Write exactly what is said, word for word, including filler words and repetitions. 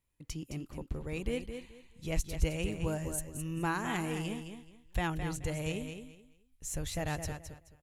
Incorporated. Yesterday was my Founders Day, so shout out to